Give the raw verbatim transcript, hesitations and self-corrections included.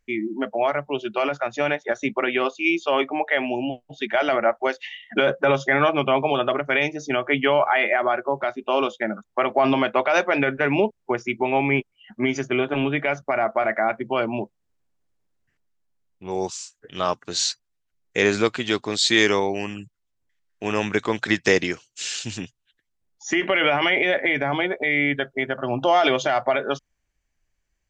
y me pongo a reproducir todas las canciones y así, pero yo sí soy como que muy musical, la verdad, pues de los géneros no tengo como tanta preferencia, sino que yo eh, abarco casi todos los géneros, pero cuando me toca depender del mood, pues sí pongo mi, mis estilos de músicas para, para cada tipo de mood. Uf, no, pues eres lo que yo considero un, un hombre con criterio. Sí, pero déjame, eh, eh, déjame eh, te, eh, te pregunto algo, o sea, para,